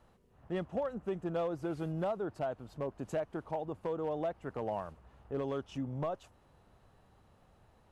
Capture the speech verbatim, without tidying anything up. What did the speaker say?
The important thing to know is there's another type of smoke detector called a photoelectric alarm. It alerts you much